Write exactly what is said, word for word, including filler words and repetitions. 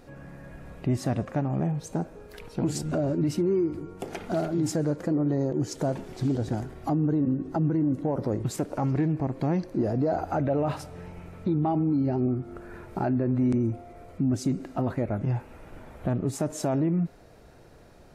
Disyadatkan oleh Ustadz? Us, uh, di sini uh, disyadatkan oleh Ustadz sebentar saya Amrin Amrin Portoy. Ustadz Amrin Portoy. Ya, dia adalah imam yang ada di Masjid Al Khairat. Ya. Dan Ustadz Salim